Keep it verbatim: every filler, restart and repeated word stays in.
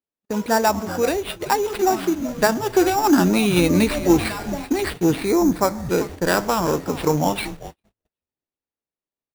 întâmpla la București, aici la Sibiu. Dar nu totdeauna, nu-i, nu-i spus. Nu-i spus, eu îmi fac treaba, că frumos.